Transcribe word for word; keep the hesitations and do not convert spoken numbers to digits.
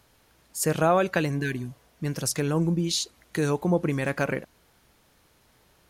Cerraba el calendario, mientras que Long Beach quedó como primera carrera.